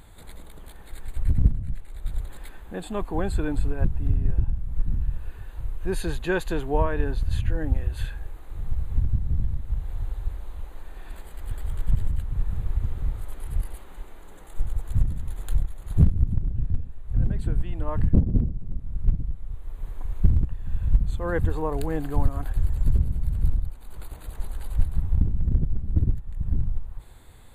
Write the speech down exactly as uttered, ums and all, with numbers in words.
It's no coincidence that the uh, this is just as wide as the string is. And it makes a V-knock. Sorry if there's a lot of wind going on.